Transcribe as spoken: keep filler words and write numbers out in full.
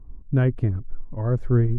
Night Camp, R three,